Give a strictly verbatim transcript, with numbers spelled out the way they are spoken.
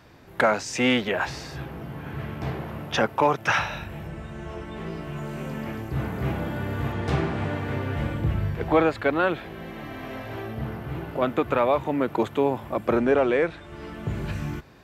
Casillas. Chacorta. ¿Te acuerdas, carnal? ¿Cuánto trabajo me costó aprender a leer?